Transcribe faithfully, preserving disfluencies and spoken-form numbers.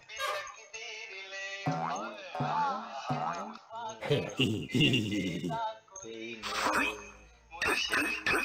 Hehehe